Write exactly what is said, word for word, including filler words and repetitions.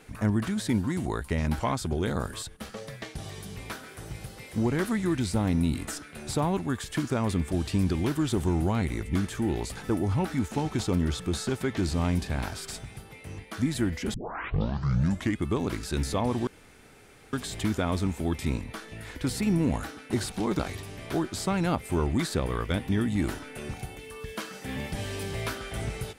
and reducing rework and possible errors. Whatever your design needs, SOLIDWORKS two thousand fourteen delivers a variety of new tools that will help you focus on your specific design tasks. These are just new capabilities in SOLIDWORKS two thousand fourteen. To see more, explore the site or sign up for a reseller event near you.